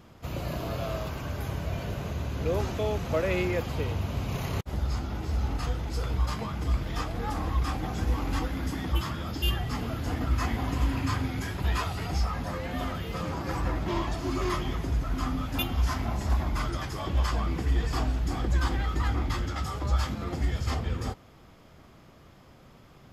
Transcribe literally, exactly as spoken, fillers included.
लोग तो बड़े ही अच्छे।